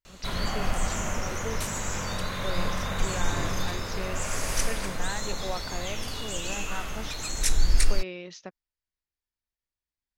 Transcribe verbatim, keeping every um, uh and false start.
Muchas gracias. A veces, pues, la, al ser personal o académico, ¿verdad? En ambas, pues